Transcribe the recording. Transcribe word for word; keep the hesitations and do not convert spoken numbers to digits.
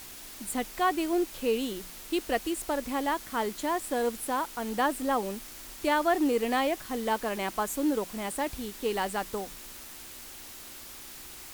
झटका देऊन खेळी ही प्रतिस्पर्ध्याला खालच्या सर्व्हचा अंदाज लावून त्यावर निर्णायक हल्ला करण्यापासून रोखण्यासाठी केला जातो.